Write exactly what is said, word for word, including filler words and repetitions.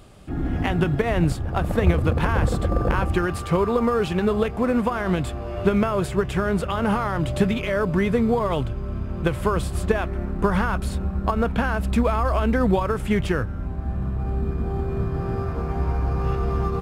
And the bend's a thing of the past. After its total immersion in the liquid environment, the mouse returns unharmed to the air-breathing world. The first step, perhaps, on the path to our underwater future.